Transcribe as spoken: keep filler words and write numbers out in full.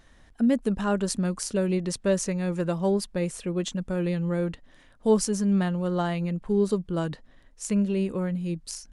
Amid the powder smoke slowly dispersing over the whole space through which Napoleon rode, horses and men were lying in pools of blood, singly or in heaps.